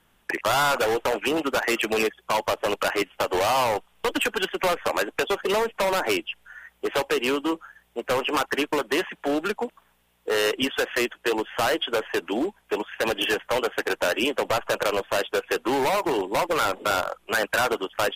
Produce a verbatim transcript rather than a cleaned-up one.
privada, ou estão vindo da rede municipal passando para a rede estadual, todo tipo de situação, mas pessoas que não estão na rede. Esse é o período, então, de matrícula desse público. É, isso é feito pelo site da SEDU, pelo sistema de gestão da Secretaria, então basta entrar no site da SEDU, logo, logo na, na, na entrada do site